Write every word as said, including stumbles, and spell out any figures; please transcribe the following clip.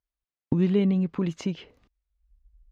Udlændingepolitik